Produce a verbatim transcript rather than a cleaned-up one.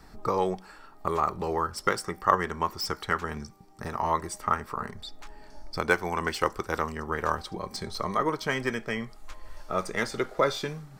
go a lot lower, especially probably the month of September and, and August time frames. So I definitely want to make sure I put that on your radar as well too. So I'm not going to change anything. Uh, to answer the question,